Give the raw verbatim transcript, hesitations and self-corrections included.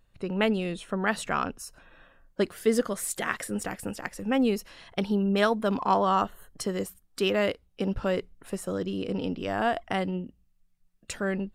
menus from restaurants, like physical stacks and stacks and stacks of menus, and he mailed them all off to this data input facility in India and turned